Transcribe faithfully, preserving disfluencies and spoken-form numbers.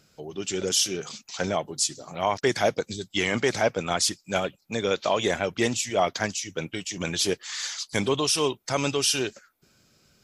我都觉得是很了不起的。然后背台本，演员背台本啊，那那个导演还有编剧啊，看剧本对剧本那些，很多都是他们都是